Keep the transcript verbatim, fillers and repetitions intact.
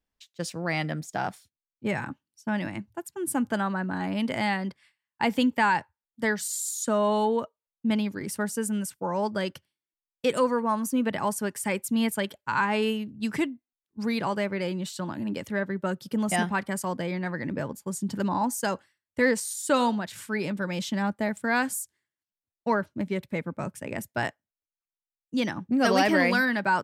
just random stuff. Yeah. So anyway, that's been something on my mind. And I think that there's so many resources in this world. Like, it overwhelms me, but it also excites me. It's like, I, you could read all day, every day, and you're still not going to get through every book. You can listen yeah. to podcasts all day. You're never going to be able to listen to them all. So there is so much free information out there for us. Or if you have to pay for books, I guess. But, you know, that we can learn about